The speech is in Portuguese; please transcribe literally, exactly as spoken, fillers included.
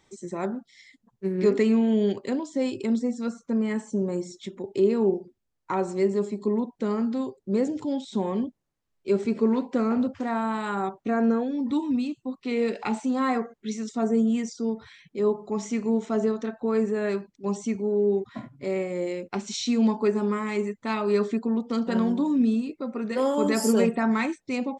sabe? Eu Uhum. tenho um, eu não sei, eu não sei se você também é assim, mas tipo, eu às vezes eu fico lutando, mesmo com sono, eu fico lutando pra para não dormir, porque assim, ah, eu preciso fazer isso, eu consigo fazer outra coisa, eu consigo é, assistir uma coisa a mais e tal, e eu fico lutando pra não Ah, dormir, pra poder, poder nossa. aproveitar mais tempo